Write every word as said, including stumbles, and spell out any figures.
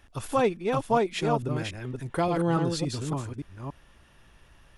A fight, yeah, a fight shoved the man and crowded around the season fun.